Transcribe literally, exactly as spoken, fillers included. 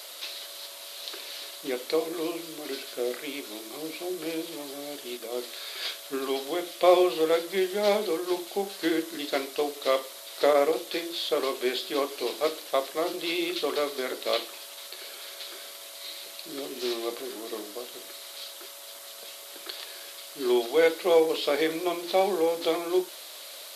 Y a todos los mares que arriban a esa mesma claridad, lo buen pausa l'aggheggiato, lo coquet li cantò cap, carotessa lo bestiotto, aplandiso la verdad. No, non la prego, lo vuoi trovo sa hem non taulo dan lo